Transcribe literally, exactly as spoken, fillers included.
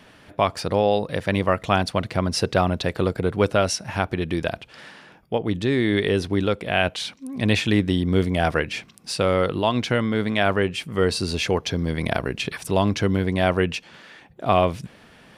box at all. If any of our clients want to come and sit down and take a look at it with us, happy to do that. What we do is we look at initially the moving average. So long-term moving average versus a short-term moving average. If the long-term moving average of